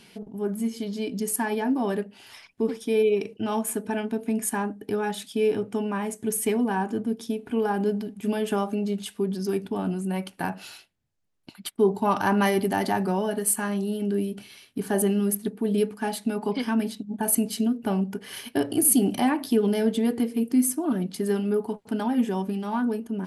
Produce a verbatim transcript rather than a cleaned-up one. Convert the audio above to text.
vou desistir de, de sair agora. Porque, nossa, parando pra pensar, eu acho que eu tô mais pro seu lado do que pro lado do- de uma jovem de, tipo, dezoito anos, né? Que tá, tipo, com a maioridade agora, saindo e, e fazendo um estripulia, porque eu acho que meu corpo realmente não tá sentindo tanto. Eu, e sim, é aquilo, né? Eu devia ter feito isso antes. Eu, meu corpo não é jovem, não aguento mais.